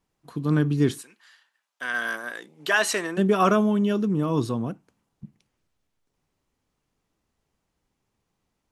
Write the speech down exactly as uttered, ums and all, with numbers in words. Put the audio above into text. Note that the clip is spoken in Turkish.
kullanabilirsin. Ee, Gel seninle bir aram oynayalım ya o zaman.